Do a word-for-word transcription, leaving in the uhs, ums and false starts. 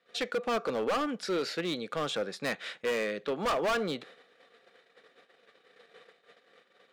ジュラシックパークのワン、ツー、スリーに関してはですね、えっと、まあ、ワンに